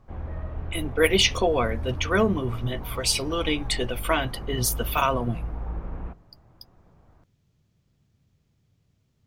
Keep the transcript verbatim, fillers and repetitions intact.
In British Corps, the drill movement for saluting to the front is the following.